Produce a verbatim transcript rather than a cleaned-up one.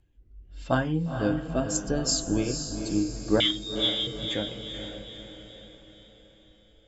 Find the fastest way to Bright Drive.